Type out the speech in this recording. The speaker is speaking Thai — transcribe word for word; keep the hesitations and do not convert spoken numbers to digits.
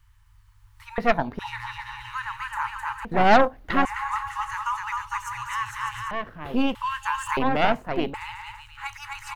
ที่ไม่ใช่ของพี่แล้วถ้าพี่ใส่แมสใส่